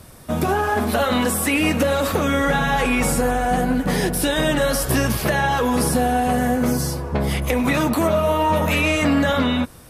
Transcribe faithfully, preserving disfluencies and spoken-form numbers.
Fathom to see the horizon, turn us to thousands, and we'll grow in numbers.